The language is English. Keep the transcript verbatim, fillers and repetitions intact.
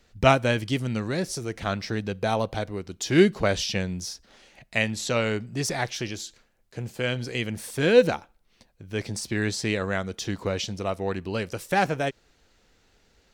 But they've given the rest of the country the ballot paper with the two questions. And so this actually just confirms even further the conspiracy around the two questions that I've already believed. The fact that they